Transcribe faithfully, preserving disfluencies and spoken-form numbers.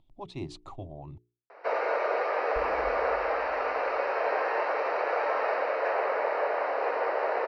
What is corn?